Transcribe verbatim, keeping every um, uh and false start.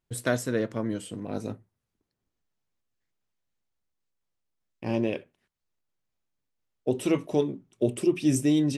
gösterse de yapamıyorsun bazen. Yani oturup kon- oturup izleyince